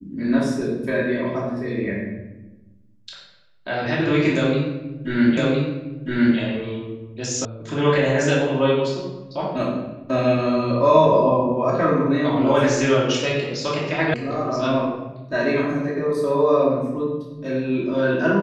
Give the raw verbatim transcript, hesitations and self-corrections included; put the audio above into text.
من نفس الفئة دي او حد تاني يعني؟ انا بحب ذا ويكند قوي امم. قوي. امم. يعني لسه المفروض ان هو كان هينزل البوم قريب اصلا، صح؟ اه اه اه، هو اخر اغنية او اللي هو منزل. نزله انا مش فاكر، بس هو كان في حاجه لا لا، منزلها. اه تقريبا حاجة زي كده، بس هو المفروض ال- الالبوم